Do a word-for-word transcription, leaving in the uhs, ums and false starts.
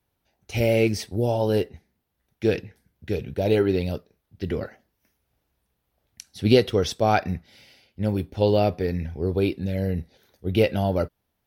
tags, wallet. Good, good. We got everything out the door. So we get to our spot and, you know, we pull up and we're waiting there and we're getting all of our